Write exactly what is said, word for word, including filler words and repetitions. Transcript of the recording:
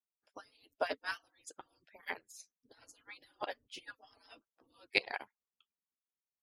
Played by Valerie's own parents, Nazareno and Giovanna Bouguer.